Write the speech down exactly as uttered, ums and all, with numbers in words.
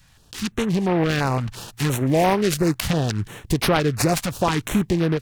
keeping him around as long as they can to try to justify keeping him at